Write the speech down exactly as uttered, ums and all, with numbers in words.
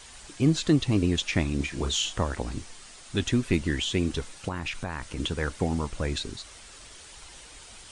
The instantaneous change was startling. The two figures seemed to flash back into their former places.